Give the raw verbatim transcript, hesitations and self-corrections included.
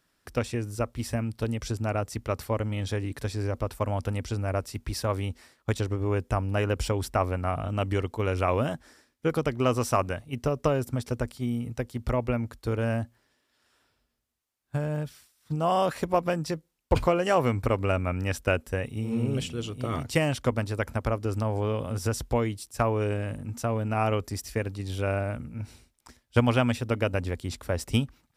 ktoś jest za PiS-em, to nie przyzna racji Platformie, jeżeli ktoś jest za Platformą, to nie przyzna racji PiS-owi, chociażby były tam najlepsze ustawy na, na biurku leżały, tylko tak dla zasady. I to, to jest, myślę, taki, taki problem, który no chyba będzie pokoleniowym problemem niestety. I myślę, że tak. I ciężko będzie tak naprawdę znowu zespoić cały, cały naród i stwierdzić, że, że możemy się dogadać w jakiejś kwestii.